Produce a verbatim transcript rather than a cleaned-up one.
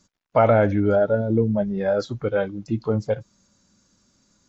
para ayudar a la humanidad a superar algún tipo de enfermedad.